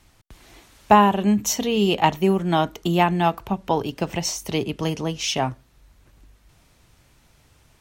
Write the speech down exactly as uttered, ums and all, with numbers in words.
Barn tri ar ddiwrnod i annog pobl i gofrestru i bleidleisio.